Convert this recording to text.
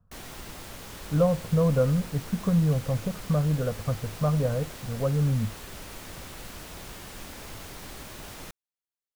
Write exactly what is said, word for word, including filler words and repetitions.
Lord Snowdon est plus connu en tant qu'ex-mari de la princesse Margaret du Royaume-Uni.